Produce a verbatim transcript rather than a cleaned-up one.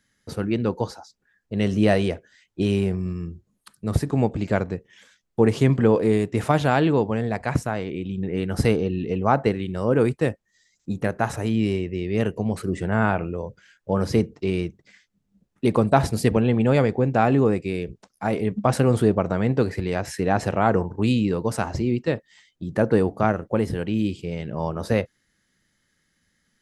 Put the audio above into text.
resolviendo cosas en el día a día. Em, no sé cómo explicarte. Por ejemplo, eh, te falla algo, poner en la casa, el, in- eh, no sé, el, el váter, el inodoro, ¿viste? Y tratás ahí de, de ver cómo solucionarlo. O no sé, eh, le contás, no sé, ponerle mi novia me cuenta algo de que hay- eh, pasa algo en su departamento que se le hace, se le hace raro, un ruido, cosas así, ¿viste? Y trato de buscar cuál es el origen, o no sé.